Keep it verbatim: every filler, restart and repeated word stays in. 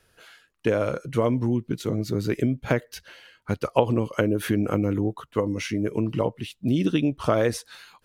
Der Drum Brute bzw. Impact hatte auch noch eine für eine Analog-Drum-Maschine unglaublich niedrigen Preis